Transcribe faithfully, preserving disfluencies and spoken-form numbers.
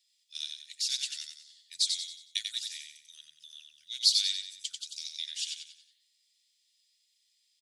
uh, et cetera. And so everything on, on my website in terms of thought leadership